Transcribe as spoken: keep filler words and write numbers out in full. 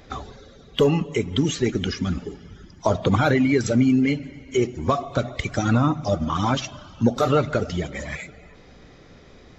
तुम एक दूसरे के दुश्मन हो और तुम्हारे लिए जमीन में एक वक्त तक ठिकाना और माश मुकर्रर कर दिया गया है।